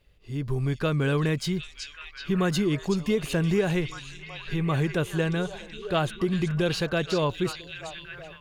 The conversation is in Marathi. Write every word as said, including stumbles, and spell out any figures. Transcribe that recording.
ही भूमिका मिळवण्याची ही माझी एकुलती एक संधी आहे हे माहीत असल्यानं कास्टिंग दिग्दर्शकाच्या ऑफिस